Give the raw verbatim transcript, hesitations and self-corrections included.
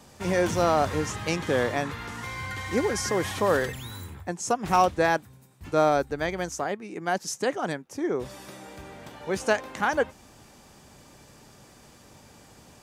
His uh his ink there, and it was so short, and somehow that the the Mega Man side B managed to stick on him too, which that kind of